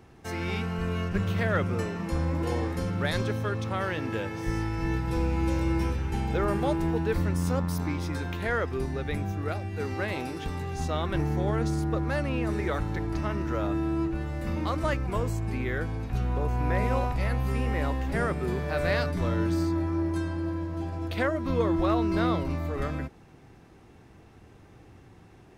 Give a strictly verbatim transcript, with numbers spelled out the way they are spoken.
See the caribou, or Rangifer tarindus. There are multiple different subspecies of caribou living throughout their range, some in forests, but many on the Arctic tundra. Unlike most deer, both male and female caribou have antlers. Caribou are well known for